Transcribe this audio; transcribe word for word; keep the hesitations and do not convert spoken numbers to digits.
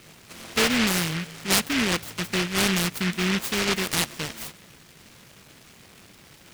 thirty-nine. Walking lips if they were nice and green cheerleader outfit.